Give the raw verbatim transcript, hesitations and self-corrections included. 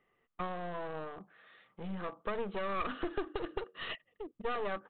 ああ、え、やっぱりじゃあじゃあ、やっ